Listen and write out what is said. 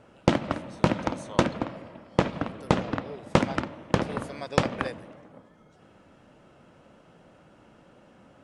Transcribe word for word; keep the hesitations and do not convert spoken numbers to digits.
Filmador da plebe.